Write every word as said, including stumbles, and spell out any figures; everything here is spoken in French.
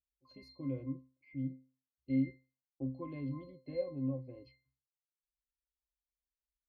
Triskolen, puis et au Collège militaire de Norvège.